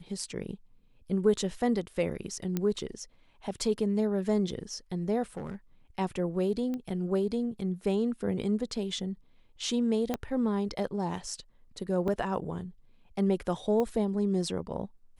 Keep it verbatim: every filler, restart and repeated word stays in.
history, in which offended fairies and witches have taken their revenges, and therefore, after waiting and waiting in vain for an invitation, she made up her mind at last to go without one, and make the whole family miserable,